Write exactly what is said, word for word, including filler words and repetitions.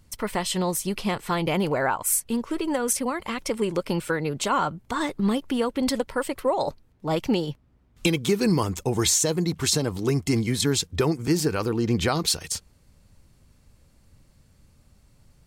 Professionals you can't find anywhere else, including those who aren't actively looking for a new job, but might be open to the perfect role, like me. In a given month, over seventy percent of LinkedIn users don't visit other leading job sites.